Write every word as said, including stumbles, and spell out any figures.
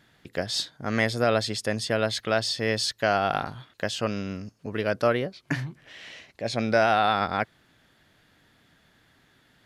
A més de l'assistència a les classes que, que són obligatòries, uh-huh. que són de